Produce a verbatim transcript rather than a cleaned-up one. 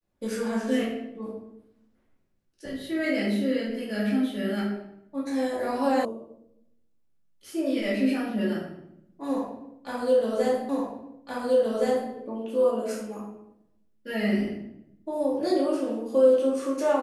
也是还是去工对，作在去瑞典去那个上学的，？OK，然后悉尼也是上学的。嗯，然后就留在嗯，然后就留在那里工作了，是吗？对，哦，那你为什么会做出这样？